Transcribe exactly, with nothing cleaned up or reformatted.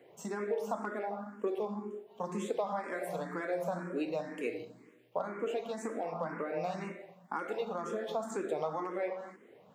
সিনামপুর ছাপাখানা প্রথম প্রতিষ্ঠিত হয় অ্যান্সার কোয়ের অ্যান্সার উইলিয়াম কেরি। পরের প্রশ্ন কি আছে ওয়ান পয়েন্ট ওয়ান নাইনে আধুনিক রসায়ন শাস্ত্রের জনক বলা হয়